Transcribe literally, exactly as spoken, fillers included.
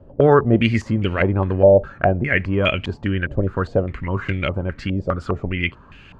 Or maybe he's seen the writing on the wall and the idea of just doing a twenty-four seven promotion of N F Ts on a social media